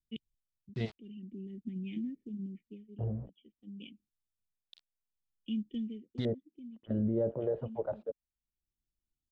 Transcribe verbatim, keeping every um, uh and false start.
Sí. Por ejemplo, las mañanas son muy frías y las uh-huh. noches también. Entonces, uno se tiene que el día con esa vocación.